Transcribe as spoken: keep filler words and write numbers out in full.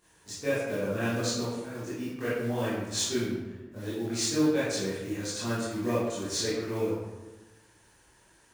His deathbed, a man must not fail to eat bread and wine with a spoon, and it will be still better if he has time to be rubbed with sacred oil.